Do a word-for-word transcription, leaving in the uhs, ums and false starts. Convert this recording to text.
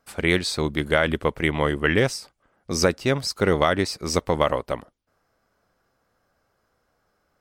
Фрельсы убегали по прямой в лес, затем скрывались за поворотом.